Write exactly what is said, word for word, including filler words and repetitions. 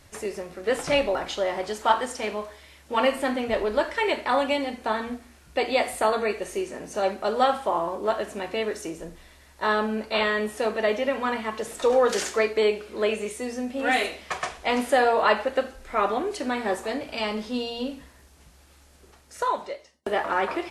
Susan, for this table, actually. I had just bought this table, wanted something that would look kind of elegant and fun, but yet celebrate the season. So I, I love fall. It's my favorite season. Um, and so, but I didn't want to have to store this great big Lazy Susan piece. Right. And so I put the problem to my husband, and he solved it so that I could